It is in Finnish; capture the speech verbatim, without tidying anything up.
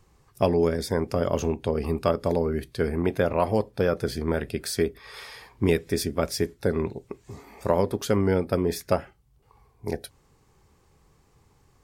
alueeseen tai asuntoihin tai taloyhtiöihin, miten rahoittajat esimerkiksi miettisivät sitten rahoituksen myöntämistä. Et